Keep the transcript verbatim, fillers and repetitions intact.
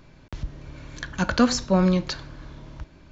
а кто вспомнит